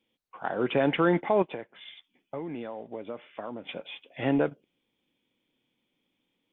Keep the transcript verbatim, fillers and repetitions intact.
Prior to entering politics, O'Neill was a pharmacist and a